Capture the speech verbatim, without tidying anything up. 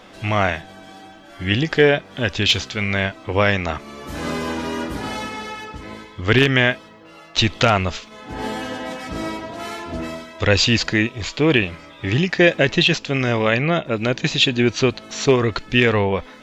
Май. Великая Отечественная война. Время титанов. В российской истории Великая Отечественная война тысяча девятьсот сорок первого